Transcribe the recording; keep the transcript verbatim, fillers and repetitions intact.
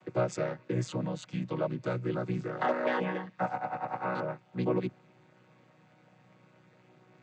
¿Qué pasa? Eso nos quitó la mitad de la vida.